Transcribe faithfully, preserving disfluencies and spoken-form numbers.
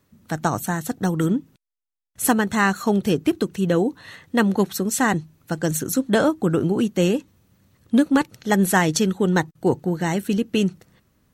và tỏ ra rất đau đớn. Samantha không thể tiếp tục thi đấu, nằm gục xuống sàn và cần sự giúp đỡ của đội ngũ y tế. Nước mắt lăn dài trên khuôn mặt của cô gái Philippines.